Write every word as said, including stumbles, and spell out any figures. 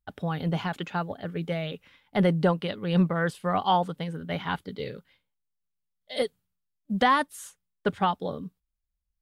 a point and they have to travel every day and they don't get reimbursed for all the things that they have to do. It, that's the problem